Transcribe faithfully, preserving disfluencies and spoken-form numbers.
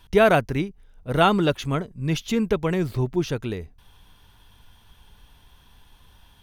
त्या रात्री रामलक्ष्मण निश्चिंतपणे झोपू शकले.